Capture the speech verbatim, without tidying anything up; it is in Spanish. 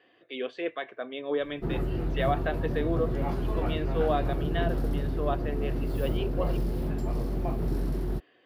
que yo sepa, que también obviamente sea bastante seguro, y comienzo a caminar, comienzo a hacer ejercicio allí.